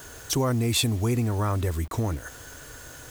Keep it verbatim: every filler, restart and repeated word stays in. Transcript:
to our nation waiting around every corner.